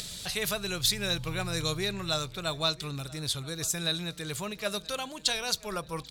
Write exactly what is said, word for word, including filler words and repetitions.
La jefa de la oficina del programa de gobierno, la doctora Waltron Martínez Olvera, está en la línea telefónica. Doctora, muchas gracias por la oportunidad.